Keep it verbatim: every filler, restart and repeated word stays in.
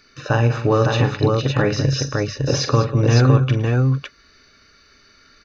Five world championship races, races, scored no, scored no